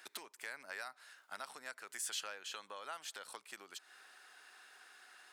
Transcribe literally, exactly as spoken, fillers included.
פתות, כן? היה, אנחנו נהיה כרטיס אשראי הראשון בעולם, שאתה יכול כאילו...